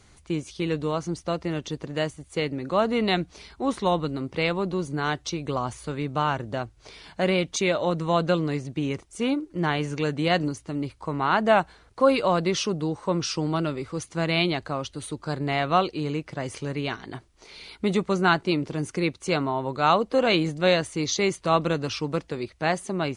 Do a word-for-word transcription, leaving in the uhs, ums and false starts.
iz hiljadu osamsto četrdeset sedme. godine, u slobodnom prevodu znači glasovi barda. Reč je o dvodelnoj zbirci, na izgled jednostavnih komada, koji odišu duhom Šumanovih ostvarenja kao što su Karneval ili Krajslerijana. Među poznatijim transkripcijama ovog autora izdvaja se i šest obrada Šubertovih pesama iz